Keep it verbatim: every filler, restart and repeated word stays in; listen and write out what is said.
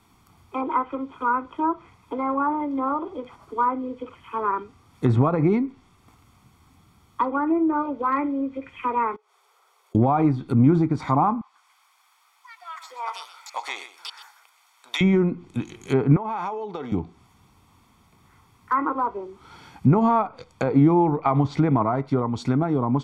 And I'm from Toronto, and I want to know if why music's haram. Is what again? I want to know why music's haram. Why is music is haram? Yeah. Okay. Do you, uh, Noha, how old are you? I'm eleven. Noha, uh, you're a Muslimah, right? You're a Muslimah, you're a Muslim.